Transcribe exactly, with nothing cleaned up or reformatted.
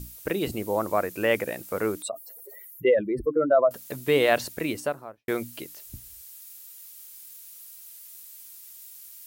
prisnivån varit lägre än förutsatt. Delvis på grund av att V R:s priser har sjunkit.